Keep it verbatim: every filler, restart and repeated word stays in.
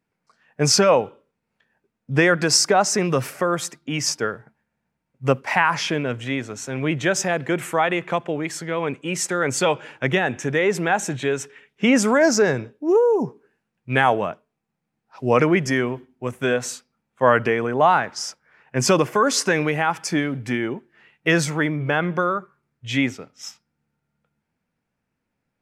And so, they are discussing the first Easter, the passion of Jesus. And we just had Good Friday a couple weeks ago and Easter. And so, again, today's message is, He's risen. Woo! Now what? What do we do with this for our daily lives? And so the first thing we have to do is remember Jesus.